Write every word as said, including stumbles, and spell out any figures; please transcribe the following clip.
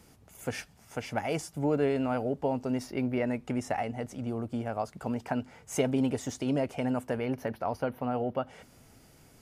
versch- verschweißt wurde in Europa und dann ist irgendwie eine gewisse Einheitsideologie herausgekommen. Ich kann sehr wenige Systeme erkennen auf der Welt, selbst außerhalb von Europa.